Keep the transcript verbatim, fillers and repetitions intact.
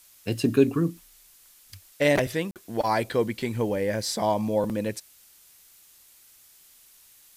it's a good group. And I think why Kobe King Hawea saw more minutes